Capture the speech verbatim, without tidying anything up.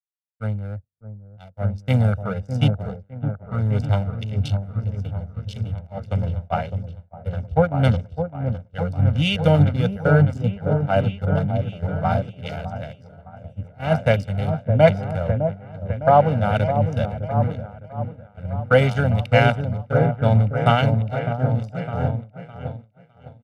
Springer, um, Stinger for a sequel, Springer also notified an important minute. There was indeed going to be a third sequel titled Columbia Revive the Aztecs. These Aztecs are named from Mexico, but probably not have been set up. Fraser and the cast of the third film signed the sequel.